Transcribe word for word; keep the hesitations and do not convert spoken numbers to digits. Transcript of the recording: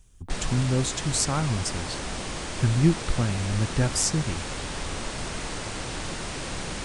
Between those two silences, the mute playing in the deaf city.